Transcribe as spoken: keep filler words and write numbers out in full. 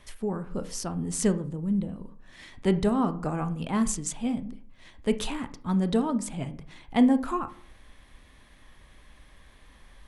Four hoofs on the sill of the window. The dog got on the ass's head, the cat on the dog's head, and the cock